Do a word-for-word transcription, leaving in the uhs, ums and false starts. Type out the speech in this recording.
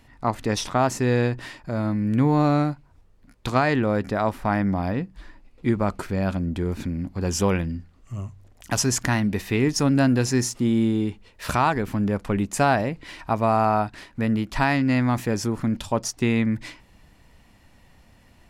auf der Straße ähm, nur drei Leute auf einmal überqueren dürfen oder sollen. Ja. Das ist kein Befehl, sondern das ist die Frage von der Polizei. Aber wenn die Teilnehmer versuchen, trotzdem